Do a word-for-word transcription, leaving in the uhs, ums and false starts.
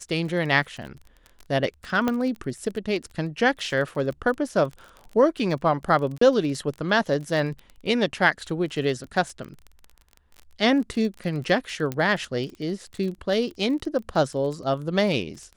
danger in action, that it commonly precipitates conjecture for the purpose of working upon probabilities with the methods and in the tracks to which it is accustomed. And to conjecture rashly is to play into the puzzles of the maze.